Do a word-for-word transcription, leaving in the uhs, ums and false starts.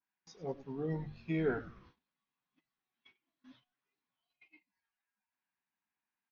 Of room here.